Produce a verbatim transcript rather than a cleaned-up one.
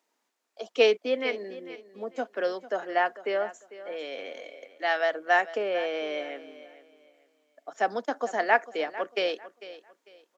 Es que tienen, tienen muchos productos lácteos, eh, la verdad que, o sea, muchas cosas lácteas, porque